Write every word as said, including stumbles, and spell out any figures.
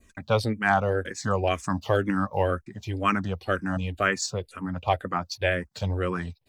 It doesn't matter if you're a law firm partner or if you want to be a partner. The advice that I'm going to talk about today can really